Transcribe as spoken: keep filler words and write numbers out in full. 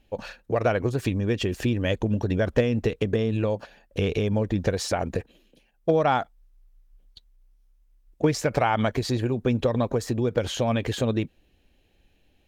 guardare questo film, invece il film è comunque divertente, è bello e è molto interessante. Ora, questa trama che si sviluppa intorno a queste due persone che sono dei